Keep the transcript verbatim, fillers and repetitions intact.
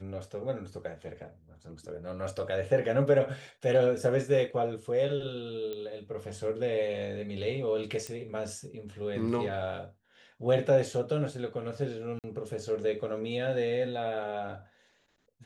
nos toca, bueno, nos toca de cerca, nos toca, no nos toca de cerca, ¿no? Pero, pero ¿sabes de cuál fue el, el profesor de, de Milei o el que se más No. influencia? Huerta de Soto, no sé si lo conoces, es un profesor de economía de la